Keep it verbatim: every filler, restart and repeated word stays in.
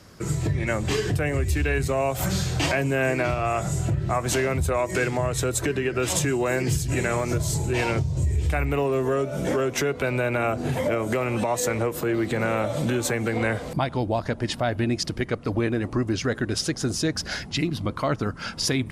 You know, technically two days off, and then uh, obviously going into off day tomorrow. So it's good to get those two wins, you know, on this, you know, kind of middle of the road road trip, and then uh, you know, going into Boston, hopefully we can uh, do the same thing there. Michael Wacha pitched five innings to pick up the win and improve his record to six and six. James MacArthur saved